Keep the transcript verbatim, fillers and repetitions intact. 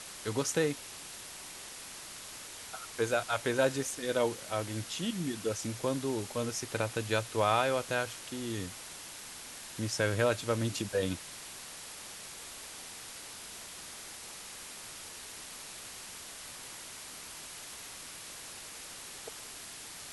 Eu gostei. Apesar, apesar de ser al- alguém tímido, assim, quando, quando se trata de atuar, eu até acho que me saiu relativamente bem.